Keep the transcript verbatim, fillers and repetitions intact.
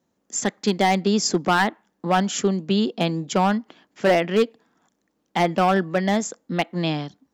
Saktiandi Supaat, Wan Soon Bee and John Frederick Adolphus McNair.